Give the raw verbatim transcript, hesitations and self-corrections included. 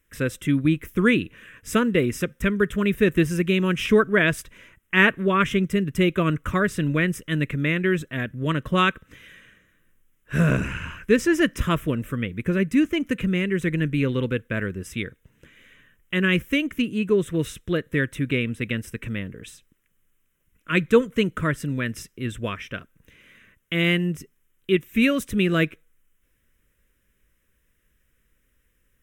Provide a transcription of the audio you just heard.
Access to week three. Sunday, September twenty-fifth. This is a game on short rest at Washington to take on Carson Wentz and the Commanders at one o'clock. This is a tough one for me because I do think the Commanders are going to be a little bit better this year. And I think the Eagles will split their two games against the Commanders. I don't think Carson Wentz is washed up. And it feels to me like